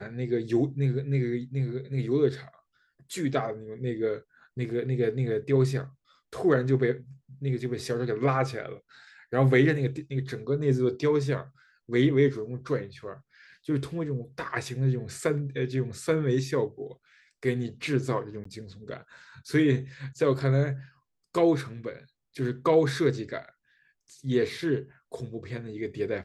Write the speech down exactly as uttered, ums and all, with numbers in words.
那个游那个那个那个那个游乐场巨大的那个那个那个那个那个雕像，突然就被那个就被小丑给拉起来了，然后围着那个那个整个那座雕像围围着主人公转一圈，就是通过这种大型的这种三呃这种三维效果给你制造这种惊悚感。所以在我看来，高成本就是高设计感，也是恐怖片的一个迭代